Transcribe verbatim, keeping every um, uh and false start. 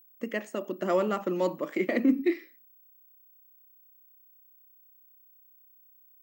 دي كارثة وكنت هاولّع في المطبخ يعني.